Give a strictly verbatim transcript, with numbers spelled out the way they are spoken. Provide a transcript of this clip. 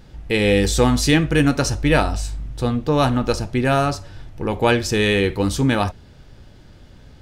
eh, son siempre notas aspiradas. Son todas notas aspiradas, por lo cual se consume bastante.